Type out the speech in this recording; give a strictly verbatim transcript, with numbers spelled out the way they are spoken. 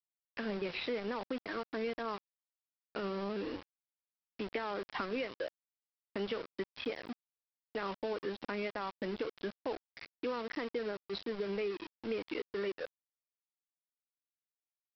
嗯，也是。那我会想要穿越到嗯比较长远的很久之前，然后或者是穿越到很久之后，希望看见的不是人类灭绝之类的。